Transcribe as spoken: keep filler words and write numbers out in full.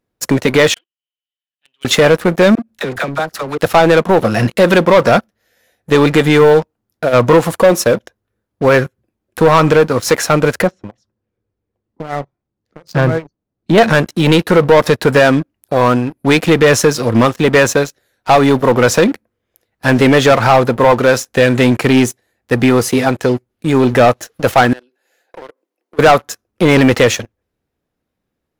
mitigation. We'll share it with them. They'll come back to with the final approval. And every product, they will give you a proof of concept with two hundred or six hundred customers. Wow. That's and, amazing. Yeah, and you need to report it to them on weekly basis or monthly basis, how you're progressing. And they measure how the progress, then they increase the B O C until you will get the final without any limitation.